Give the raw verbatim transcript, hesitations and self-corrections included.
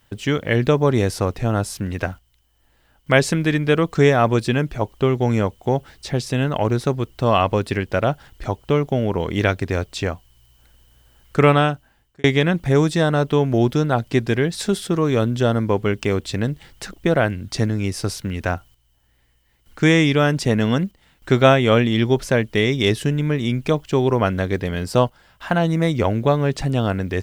주 엘더버리에서 태어났습니다. 말씀드린 대로 그의 아버지는 벽돌공이었고 찰스는 어려서부터 아버지를 따라 벽돌공으로 일하게 되었지요. 그러나 그에게는 배우지 않아도 모든 악기들을 스스로 연주하는 법을 깨우치는 특별한 재능이 있었습니다. 그의 이러한 재능은 그가 열일곱 살 때에 예수님을 인격적으로 만나게 되면서 하나님의 영광을 찬양하는 데